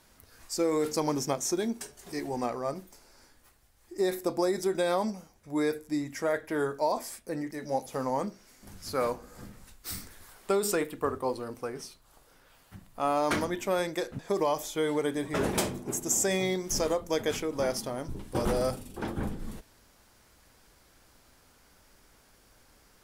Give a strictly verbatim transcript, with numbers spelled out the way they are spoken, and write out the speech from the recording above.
So if someone is not sitting, it will not run. If the blades are down with the tractor off, and you, it won't turn on. So those safety protocols are in place. Um, let me try and get the hood off, show you what I did here. It's the same setup like I showed last time, but uh,